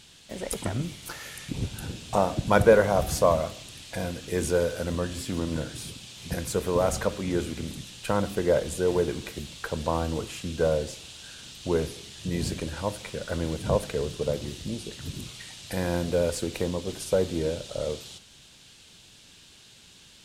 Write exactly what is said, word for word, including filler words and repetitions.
az egyetem. Mm-hmm. uh, my better half, Sarah, and is a, an emergency room nurse. And so for the last couple of years, we've been trying to figure out, is there a way that we could combine what she does with music and healthcare? I mean, with healthcare, with what I do with music. And uh, so we came up with this idea of